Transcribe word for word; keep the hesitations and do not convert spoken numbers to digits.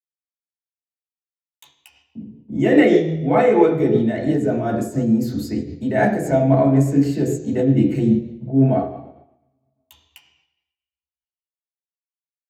Yanayin wayewar gari na iya zama da sanyi sosai idan aka samu ma'aunin Celsius idan bai kai goma.